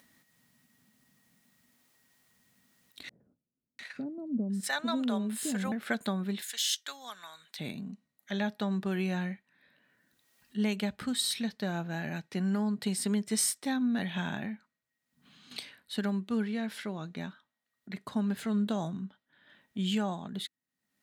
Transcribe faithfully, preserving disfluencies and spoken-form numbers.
Sen om de, Sen om de frågar för att de vill förstå någonting, eller att de börjar lägga pusslet över att det är någonting som inte stämmer här. Så de börjar fråga. Det kommer från dem. Ja, du